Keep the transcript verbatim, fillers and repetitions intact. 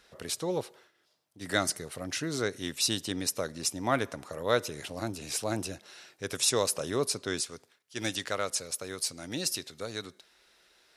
престолов», гигантская франшиза, и все те места, где снимали, там Хорватия, Ирландия, Исландия, это все остается, то есть вот кинодекорация остается на месте, и туда едут